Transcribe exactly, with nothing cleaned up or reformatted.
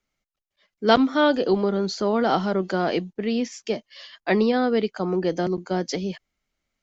ލަމްހާގެ އުމުރުން ސޯޅަ އަހަރުގައި އިބްލީސްގެ އަނިޔާވެރިކަމުގެ ދަލުގައި ޖެހި